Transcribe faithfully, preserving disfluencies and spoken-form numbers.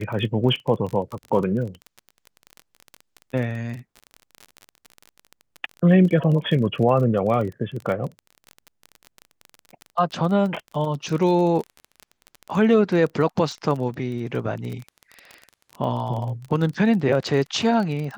다시 보고 싶어져서 봤거든요. 네. 선생님께서는 혹시 뭐 좋아하는 영화 있으실까요? 아, 저는 어, 주로 헐리우드의 블록버스터 무비를 많이 어, 음. 보는 편인데요. 제 취향이